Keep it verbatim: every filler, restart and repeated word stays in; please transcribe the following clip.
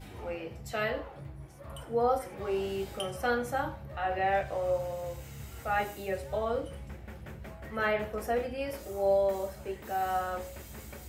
with child was with Constanza, a girl of five years old. My responsibilities was pick up